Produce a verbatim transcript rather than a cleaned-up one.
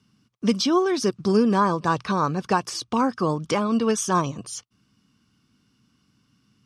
The jewelers at Blue Nile dot com have got sparkle down to a science